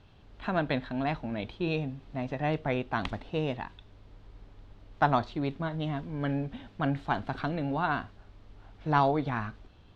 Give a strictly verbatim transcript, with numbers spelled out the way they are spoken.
ถ้ามันเป็นครั้งแรกของนายที่นายจะได้ไปต่างประเทศอะตลอดชีวิตมากเนี่ยมันมันฝันสักครั้งหนึ่งว่าเราอยาก